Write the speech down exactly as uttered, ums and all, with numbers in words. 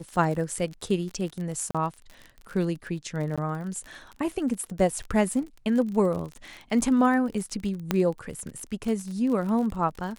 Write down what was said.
Fido, said Kitty, taking the soft, curly creature in her arms. I think it's the best present in the world, and tomorrow is to be real Christmas, because you are home, Papa.